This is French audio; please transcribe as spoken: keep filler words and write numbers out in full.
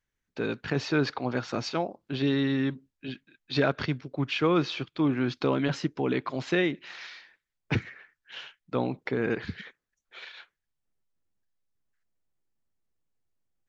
de précieuses conversations. J'ai, j'ai appris beaucoup de choses. Surtout, je te remercie pour les conseils. Donc, euh,